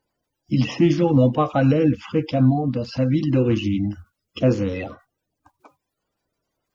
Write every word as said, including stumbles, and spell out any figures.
Il séjourne en parallèle fréquemment dans sa ville d'origine, Casères.